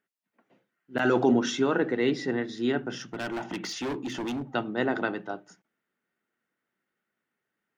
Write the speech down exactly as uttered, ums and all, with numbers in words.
La locomoció requereix energia per superar la fricció i sovint també la gravetat.